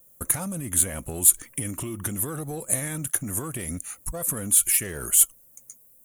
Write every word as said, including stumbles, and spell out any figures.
Common examples include convertible and converting preference shares.